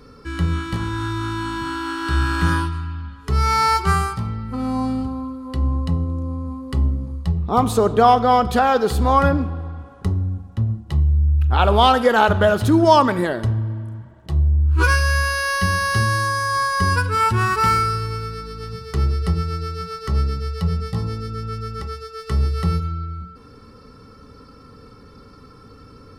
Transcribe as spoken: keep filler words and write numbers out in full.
I'm so doggone tired this morning. I don't want to get out of bed. It's too warm in here.